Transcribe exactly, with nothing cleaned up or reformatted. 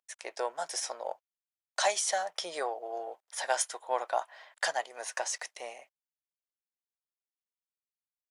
ですけど、まずその会社企業を探すところがかなり難しくて、